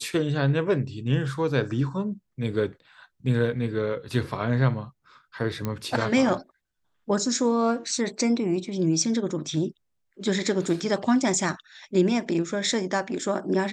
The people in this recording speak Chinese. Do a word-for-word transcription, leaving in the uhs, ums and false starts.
确认一下您的问题，您是说在离婚那个、那个、那个这个法案上吗？还是什么其呃，他法案？没有，我是说，是针对于就是女性这个主题，就是这个主题的框架下，里面比如说涉及到，比如说你要是